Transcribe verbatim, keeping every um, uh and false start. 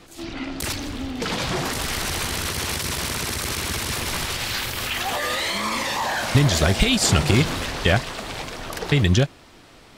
Ninja's like, hey, Snooky. Yeah. Hey, Ninja.